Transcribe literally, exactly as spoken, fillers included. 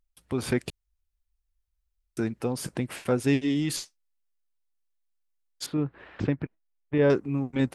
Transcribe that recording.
você quer, então você tem que fazer isso sempre no momento